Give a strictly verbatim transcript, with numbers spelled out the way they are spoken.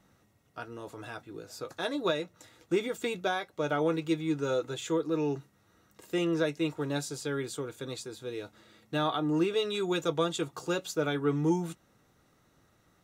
I don't know if I'm happy with. So anyway, leave your feedback, but I wanted to give you the, the short little things I think were necessary to sort of finish this video. Now, I'm leaving you with a bunch of clips that I removed